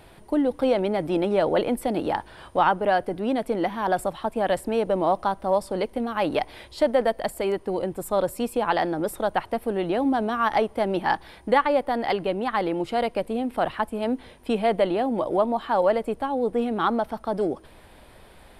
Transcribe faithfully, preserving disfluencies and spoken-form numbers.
كل قيمنا الدينية والإنسانية. وعبر تدوينة لها على صفحتها الرسمية بمواقع التواصل الاجتماعي، شددت السيدة انتصار السيسي على أن مصر تحتفل اليوم مع أيتامها، داعية الجميع لمشاركتهم فرحتهم في هذا اليوم ومحاولة تعويضهم عما فقدوه.